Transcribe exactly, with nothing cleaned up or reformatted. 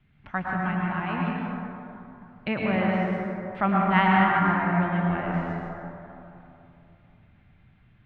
parts of my life, it was from then on that I really was